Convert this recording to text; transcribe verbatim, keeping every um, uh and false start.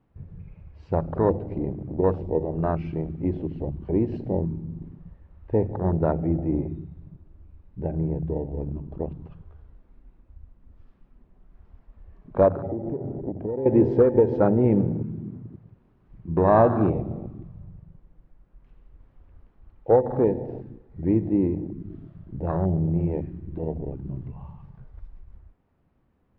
sa krotkim Gospodom našim Isusom Hristom, tek onda vidi da nije dovoljno krotak. Kad uporedi sebe sa njim blagim, opet vidi da on nije dovoljno blag.